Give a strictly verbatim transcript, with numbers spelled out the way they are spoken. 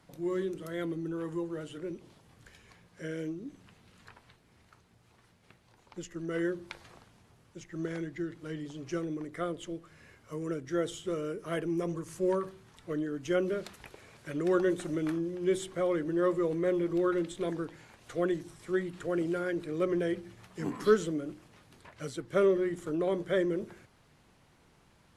Williams. I am a Monroeville resident. And Mister Mayor, Mister Manager, ladies and gentlemen of council, I want to address uh, item number four on your agenda, an ordinance of Municipality of Monroeville amended ordinance number twenty-three twenty-nine to eliminate imprisonment as a penalty for non-payment